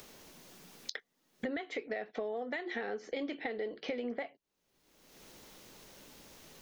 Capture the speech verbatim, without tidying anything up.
The metric, therefore, then has independent killing vectors.